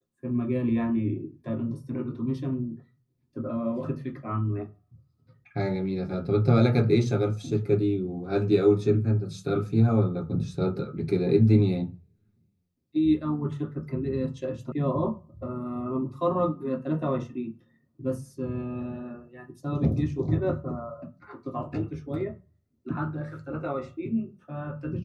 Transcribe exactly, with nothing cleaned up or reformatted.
في المجال يعني بتاع الindustrial automation تبقى واخد فكرة عنه يعني. حاجة جميلة فعلا. طب انت بقالك قد ايه شغال في الشركة دي، وهل دي أول شركة انت تشتغل فيها ولا كنت اشتغلت قبل كده؟ ايه الدنيا يعني؟ دي أول شركة اتكل- ش- اشتغلت فيها اه آه، أنا متخرج تلاتة وعشرين، بس آه، يعني بسبب الجيش وكده فكنت اتعطلت شوية لحد آخر تلاتة وعشرين، فابتديت